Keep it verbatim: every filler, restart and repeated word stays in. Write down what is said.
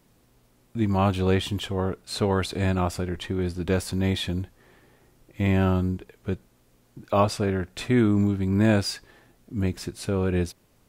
the modulation source and oscillator two is the destination, and but oscillator two moving this makes it so it is